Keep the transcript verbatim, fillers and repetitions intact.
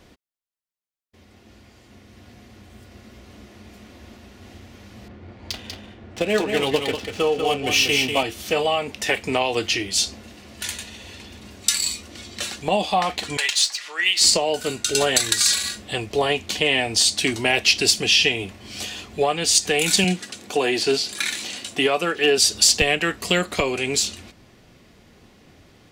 Today we're going to look at the Fill One machine by Philon Technologies. Mohawk makes three solvent blends and blank cans to match this machine. One is stains and glazes, the other is standard clear coatings,